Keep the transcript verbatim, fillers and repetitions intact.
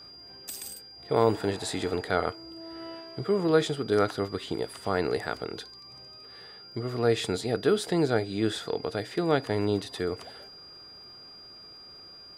Come on, finish the siege of Ankara. Improve relations with the Elector of Bohemia finally happened. Improve relations, yeah, those things are useful, but I feel like I need to